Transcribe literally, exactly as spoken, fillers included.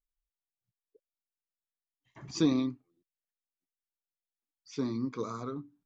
Sim, sim, claro.